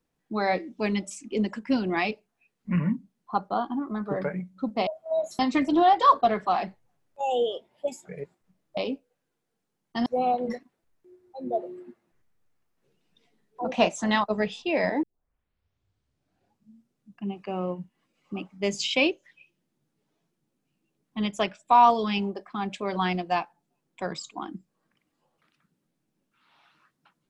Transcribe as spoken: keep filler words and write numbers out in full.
where when it's in the cocoon, right? Mm-hmm. Pupa, I don't remember. Pupae. Pupae. And it turns into an adult butterfly. Pupae. Pupae. And then, okay, so now over here, I'm gonna go make this shape. And it's like following the contour line of that first one.